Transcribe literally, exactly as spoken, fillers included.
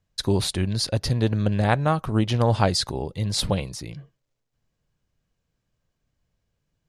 School students attended Monadnock Regional High School in Swansea.